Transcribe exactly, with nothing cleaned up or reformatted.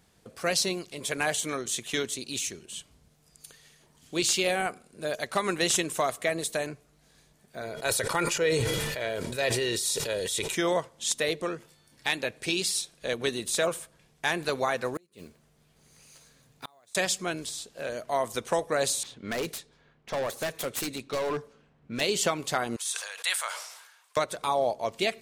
Pressing international security issues. We share a common vision for Afghanistan uh, as a country uh, that is uh, secure, stable, and at peace uh, with itself and the wider region. Our assessments uh, of the progress made towards that strategic goal may sometimes uh, differ, but our objective